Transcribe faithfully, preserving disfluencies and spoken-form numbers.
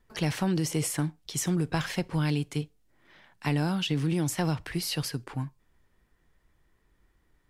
la forme de ses seins, qui semble parfait pour allaiter. Alors, j'ai voulu en savoir plus sur ce point.